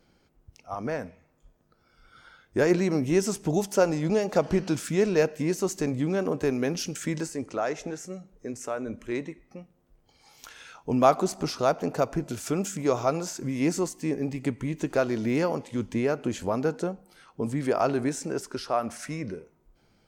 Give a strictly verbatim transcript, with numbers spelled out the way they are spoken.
Amen. Ja, ihr Lieben, Jesus beruft seine Jünger in Kapitel vier, lehrt Jesus den Jüngern und den Menschen vieles in Gleichnissen, in seinen Predigten. Und Markus beschreibt in Kapitel fünf, wie Johannes, wie Jesus die, in die Gebiete Galiläa und Judäa durchwanderte. Und wie wir alle wissen, es geschahen viele